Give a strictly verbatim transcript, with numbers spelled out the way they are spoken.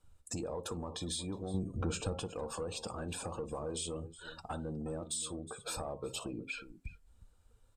Die Automatisierung gestattet auf recht einfache Weise einen Mehrzug-Fahrbetrieb.